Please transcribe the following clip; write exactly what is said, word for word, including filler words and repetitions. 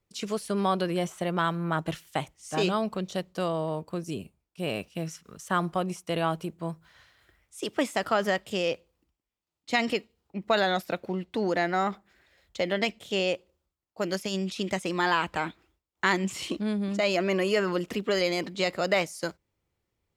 Ci fosse un modo di essere mamma perfetta, Sì. no, un concetto così, che che s sa un po' di stereotipo. Sì, poi 'sta cosa che c'è anche un po' la nostra cultura, no, cioè non è che quando sei incinta sei malata, anzi, Mh-mh. sai almeno io avevo il triplo dell'energia che ho adesso.